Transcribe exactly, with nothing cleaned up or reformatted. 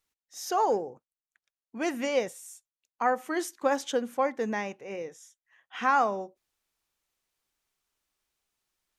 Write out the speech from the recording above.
So, with this, our first question for tonight is how